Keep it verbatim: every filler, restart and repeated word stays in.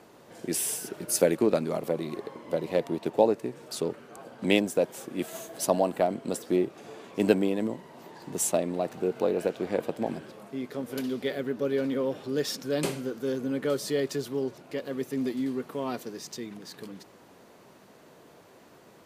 is it's very good, and we are very very happy with the quality. So means that if someone can, must be in the minimum, the same like the players that we have at the moment. Are you confident you'll get everybody on your list then, that the, the negotiators will get everything that you require for this team this coming